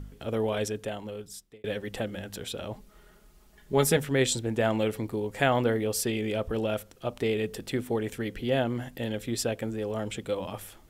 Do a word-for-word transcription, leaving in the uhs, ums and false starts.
Otherwise, it downloads data every ten minutes or so. Once the information has been downloaded from Google Calendar, you'll see the upper left updated to two forty-three p m and in a few seconds the alarm should go off.